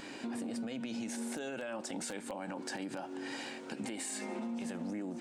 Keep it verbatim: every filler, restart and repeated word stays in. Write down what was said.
I think it's maybe his third outing so far in Octava, but this is a real